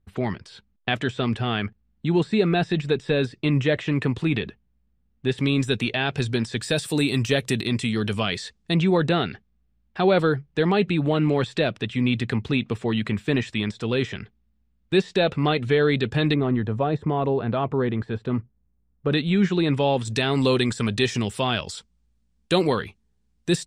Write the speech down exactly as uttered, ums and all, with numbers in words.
performance. After some time, you will see a message that says injection completed. This means that the app has been successfully injected into your device, and you are done. However, there might be one more step that you need to complete before you can finish the installation. This step might vary depending on your device model and operating system, but it usually involves downloading some additional files. Don't worry, this